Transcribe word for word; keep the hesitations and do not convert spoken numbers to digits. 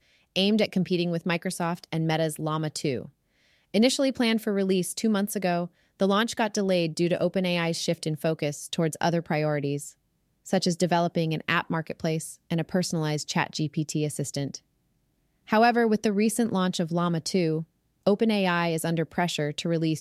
aimed at competing with Microsoft and Meta's Llama two. Initially planned for release two months ago, the launch got delayed due to OpenAI's shift in focus towards other priorities, such as developing an app marketplace and a personalized ChatGPT assistant. However, with the recent launch of Llama two, OpenAI is under pressure to release